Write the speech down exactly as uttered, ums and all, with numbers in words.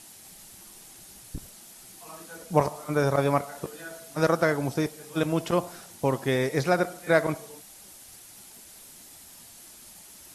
Borja Fernández de Radio Marca. Una derrota que, como usted dice, duele mucho porque es la tercera con